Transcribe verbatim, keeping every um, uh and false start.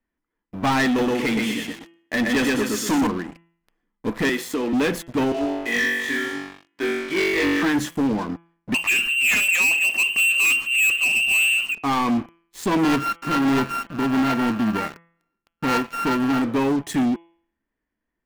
by location and just a summary. Okay, so let's go into the Get Transform. Um, some of but we're not going to do that. Okay, so we're going to go to